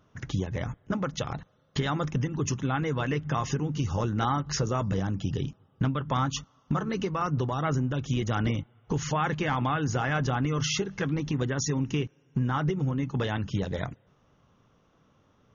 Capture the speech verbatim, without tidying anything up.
किया गया। नंबर चार, क़यामत के दिन को झुटलाने वाले काफिरों की हौलनाक सजा बयान की गई। नंबर पांच, मरने के बाद दोबारा जिंदा किए जाने, कुफ्फार के अमाल जाया जाने और शिर्क करने की वजह से उनके नादिम होने को बयान किया गया।